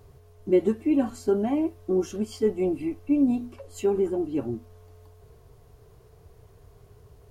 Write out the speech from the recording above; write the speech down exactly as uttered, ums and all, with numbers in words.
Mais depuis leur sommet, on jouissait d'une vue unique sur les environs.